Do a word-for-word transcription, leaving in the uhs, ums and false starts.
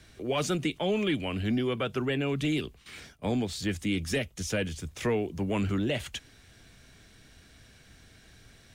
wasn't the only one who knew about the Renault deal, almost as if the exec decided to throw the one who left